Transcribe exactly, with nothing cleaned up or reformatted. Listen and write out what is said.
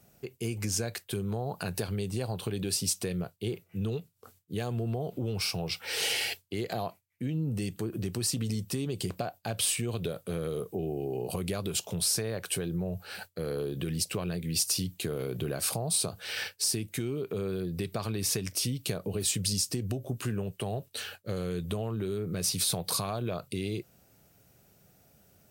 exactement intermédiaire entre les deux systèmes. Et non, il y a un moment où on change. Et alors, une des, po- des possibilités, mais qui n'est pas absurde euh, au regard de ce qu'on sait actuellement euh, de l'histoire linguistique euh, de la France, c'est que euh, des parlers celtiques auraient subsisté beaucoup plus longtemps euh, dans le Massif central et